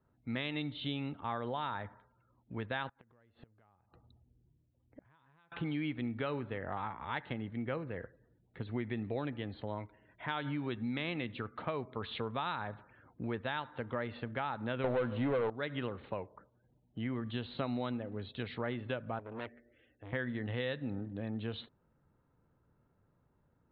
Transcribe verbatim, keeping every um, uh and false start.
managing our life without the grace of God. How can you even go there? I, I can't even go there because we've been born again so long. How you would manage or cope or survive without the grace of God. In other words, you are a regular folk. You were just someone that was just raised up by the neck, the hair of your head, and, and just